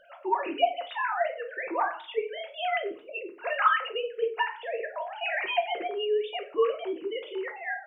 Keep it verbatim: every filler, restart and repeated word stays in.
Before you get in the shower, the pre-wash treatment ends. You put it on to basically texture your whole hair, and then you shampoo it and condition your hair.